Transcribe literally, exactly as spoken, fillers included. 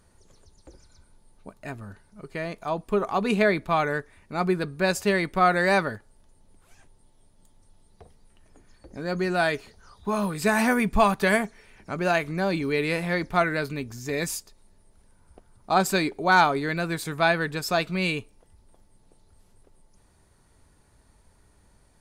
Whatever. Okay, I'll put. I'll be Harry Potter, and I'll be the best Harry Potter ever. And they'll be like, "Whoa, is that Harry Potter?" I'll be like, "No, you idiot. Harry Potter doesn't exist." Also, wow, you're another survivor just like me.